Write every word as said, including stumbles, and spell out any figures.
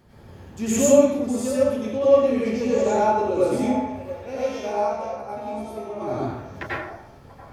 dezoito por cento de toda a energia gerada no Brasil é gerada aqui no Sistema Mar.